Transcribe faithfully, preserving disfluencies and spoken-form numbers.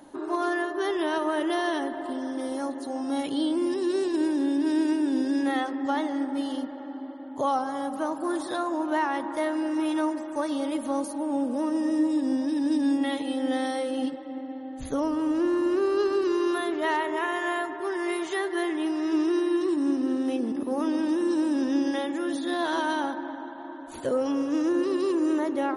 ربنا ولكن ليطمئن قلبي قال فخذ أربعة من الطير فصرهن إليك ثم اجعل على كل جبل منهن جزءا ثم دع